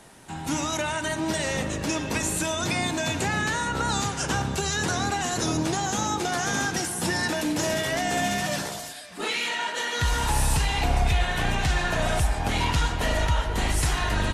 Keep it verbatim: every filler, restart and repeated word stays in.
불안한 내 눈빛 속에 널 담아 아프더라도 너만 있으면 돼. We are the lovesick girls. 네 멋대로 내 사랑